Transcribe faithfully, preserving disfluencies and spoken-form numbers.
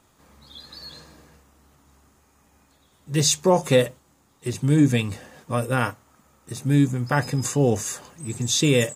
this sprocket is moving like that. It's moving back and forth. You can see it